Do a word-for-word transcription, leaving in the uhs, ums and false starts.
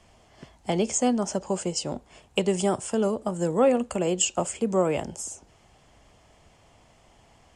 Elle excelle dans sa profession et devient Fellow of the Royal College of Librarians.